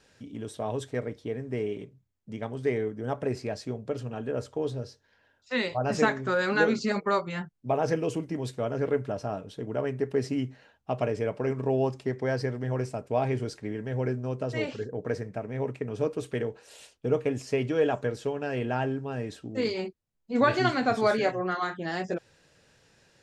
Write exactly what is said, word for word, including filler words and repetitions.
y, y los trabajos que requieren de, digamos, de, de una apreciación personal de las cosas, Sí, van a ser exacto, de una lo- visión propia. van a ser los últimos que van a ser reemplazados. Seguramente, pues sí, aparecerá por ahí un robot que pueda hacer mejores tatuajes o escribir mejores notas o, pre- Sí, o presentar mejor que nosotros, pero yo creo que el sello de la persona, del alma, de su, sí. de Igual yo su, no me de su tatuaría por ser. una máquina, ¿eh?